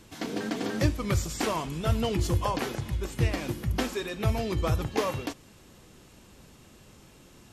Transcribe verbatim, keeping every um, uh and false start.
Infamous to some, none known to others. The stand visited not only by the brothers.